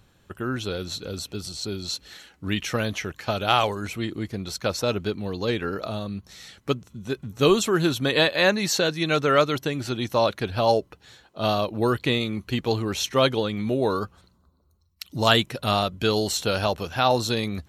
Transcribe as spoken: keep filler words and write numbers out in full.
workers as as businesses retrench or cut hours. We we can discuss that a bit more later. Um, but th- those were his main. And he said, you know, there are other things that he thought could help uh, working people who are struggling more, like uh, bills to help with housing,